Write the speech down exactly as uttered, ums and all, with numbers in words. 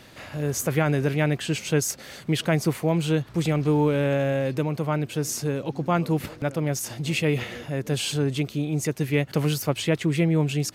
stawiany drewniany krzyż przez mieszkańców Łomży. Później on był demontowany przez okupantów. Natomiast dzisiaj też dzięki inicjatywie Towarzystwa Przyjaciół Ziemi Łomżyńskiej